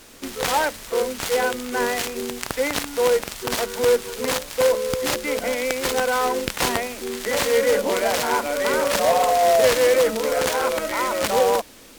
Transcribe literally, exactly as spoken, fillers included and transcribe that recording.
Strafpunkten nine, this so it's a twist me so you the hang around time. Did it hula la la la, did it hula la la la.